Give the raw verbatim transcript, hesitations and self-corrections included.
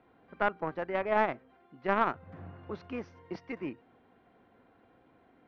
अस्पताल पहुंचा दिया गया है, जहां उसकी स्थिति